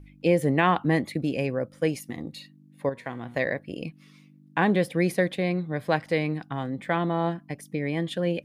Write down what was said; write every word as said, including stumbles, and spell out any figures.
is not meant to be a replacement for trauma therapy. I'm just researching, reflecting on trauma experientially